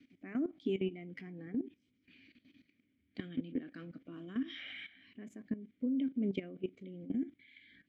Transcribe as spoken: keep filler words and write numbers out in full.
Tempel kiri dan kanan. Tangan di belakang kepala. Rasakan pundak menjauhi telinga.